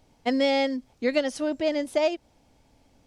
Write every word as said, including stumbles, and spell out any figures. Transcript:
And then you're going to swoop in and say,